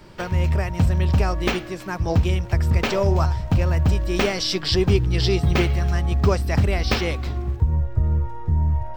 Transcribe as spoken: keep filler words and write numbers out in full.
На экране замелькал девяти знак, мол, гейм так скатёва. Колотите ящик, живик, не жизнь, ведь она не кость, а хрящик.